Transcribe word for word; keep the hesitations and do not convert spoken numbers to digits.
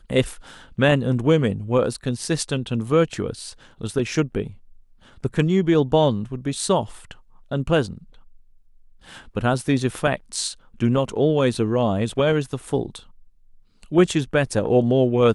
if men and women were as consistent and virtuous as they should be, the connubial bond would be soft and pleasant. But as these effects do not always arise, where is the fault? Which is better or more worthy